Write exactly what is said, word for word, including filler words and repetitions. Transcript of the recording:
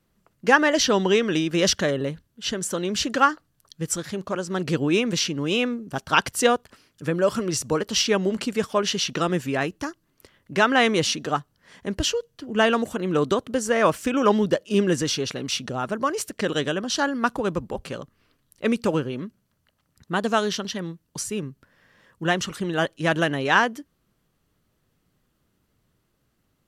גם אלה שאומרים לי, ויש כאלה, שהם שונאים שגרה, וצריכים כל הזמן גירויים ושינויים ואטרקציות, והם לא יכולים לסבול את השיעמום כביכול ששגרה מביאה איתה, גם להם יש שגרה. הם פשוט אולי לא מוכנים להודות בזה, או אפילו לא מודעים לזה שיש להם שגרה, אבל בואו נסתכל רגע, למשל, מה קורה בבוקר? הם מתעוררים, מה הדבר הראשון שהם עושים? אולי הם שולחים יד לנייד,